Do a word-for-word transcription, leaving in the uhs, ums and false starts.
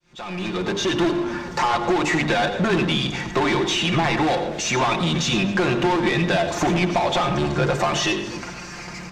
上名额的制度，它过去的论理都有其脉络，希望引进更多元的妇女保障名额的方式。